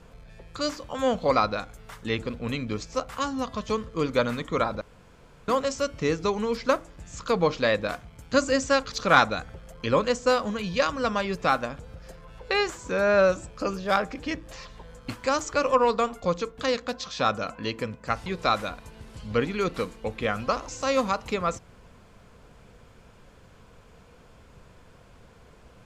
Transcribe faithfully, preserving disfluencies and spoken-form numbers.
Qiz omon qoladi, lekin uning do'sti allaqachon o'lganini ko'radi. Ilon esa tezda uni ushlab siqa boshlaydi. Qiz esa qichqiradi. Ilon esa uni yamlamay yutadi. Esiz, qiz jalki ketdi. Ikki askar oroldan qochib qayiqqa chiqishadi, lekin kat yutadi. Bir yil o'tib, okeanda sayohat kemasi